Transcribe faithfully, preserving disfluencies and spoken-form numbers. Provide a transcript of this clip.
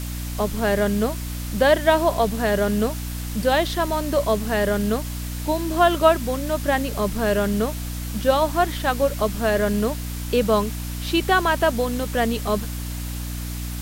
অভয়ারণ্য, দর্রাহ অভয়ারণ্য, জয়সামন্দ অভয়ারণ্য, কুম্ভলগড় বন্যপ্রাণী অভয়ারণ্য, জওহর সাগর অভয়ারণ্য এবং সীতা মাতা বন্যপ্রাণী অভয়ারণ্য।